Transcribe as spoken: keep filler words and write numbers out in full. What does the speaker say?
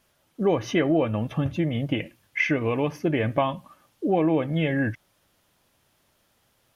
洛谢沃农村居民点是俄罗斯联邦沃罗涅日